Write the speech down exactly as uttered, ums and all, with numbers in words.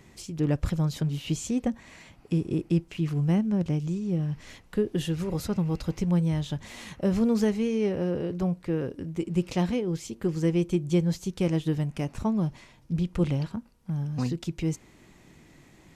de la prévention du suicide. Et, et, et puis vous-même, Lali, euh, que je vous reçois dans votre témoignage. Euh, vous nous avez euh, donc euh, d- déclaré aussi que vous avez été diagnostiqué à l'âge de vingt-quatre ans euh, bipolaire, euh, oui. ce qui peut être